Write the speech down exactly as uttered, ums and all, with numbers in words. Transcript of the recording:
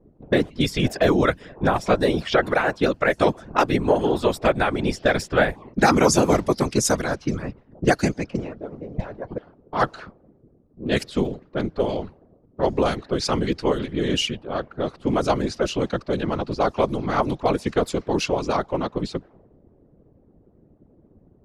päťtisíc eur. Následne ich však vrátil preto, aby mohol zostať na ministerstve. Dám rozhovor potom, keď sa vrátime. Ďakujem pekne. Ak nechcú tento problém, ktorý sami vytvorili, vyriešiť, ak chcú mať za ministra človeka, ktorý nemá na to základnú mravnú kvalifikáciu a porušoval zákon ako vysoký